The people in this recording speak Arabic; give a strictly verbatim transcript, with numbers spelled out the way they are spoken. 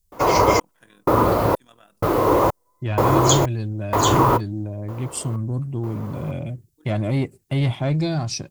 فيما بعد. يعني انا بعمل ال- بعمل الجبسون بورد وال يعني اي اي حاجه عشان